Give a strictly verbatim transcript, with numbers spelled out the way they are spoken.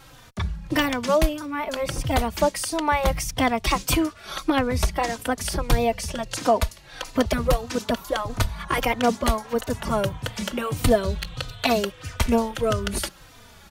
Got a rollie on my wrist, got a flex on my ex, got a tattoo on my wrist, got a flex on my ex. Let's go with the roll, with the flow. I got no bow with the glow, no flow, A, no rose.